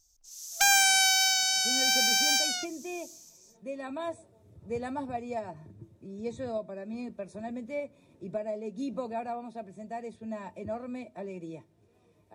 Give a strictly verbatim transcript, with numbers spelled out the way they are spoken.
Señor vicepresidente, hay gente de la más, de la más variada. Y eso para mí personalmente y para el equipo que ahora vamos a presentar es una enorme alegría.